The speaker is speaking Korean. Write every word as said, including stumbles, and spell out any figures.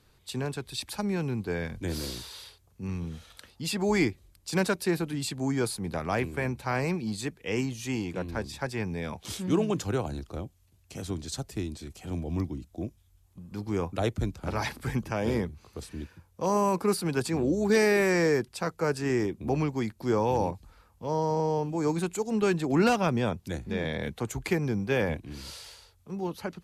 지난 차트 십삼 위였는데 네네. 음, 이십오 위 지난 차트에서도 이십오 위였습니다. Life 음. and Time 이집 에이지가 음. 차지했네요. 음. 이런 건 저력 아닐까요? 계속 이제 차트에 이제 계속 머물고 있고. 누구요? Life and Time. Life and Time. 네, 그렇습니다. 어 그렇습니다. 지금 음. 오 회 차까지 음. 머물고 있고요. 음. 어 뭐 여기서 조금 더 이제 올라가면 네, 네 더 좋겠는데 음. 뭐 살펴